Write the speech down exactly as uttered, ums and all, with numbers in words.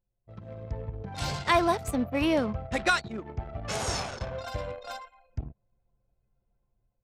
I left some for you. I got you!